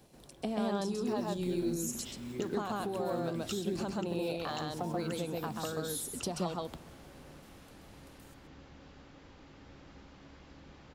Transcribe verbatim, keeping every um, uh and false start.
And, and you, you have used your platform through the company and fundraising efforts to help